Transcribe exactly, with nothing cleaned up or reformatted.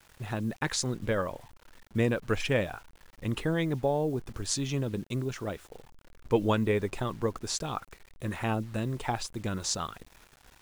and had an excellent barrel, made at Brescia, and carrying a ball with the precision of an English rifle. But one day the Count broke the stock, and had then cast the gun aside.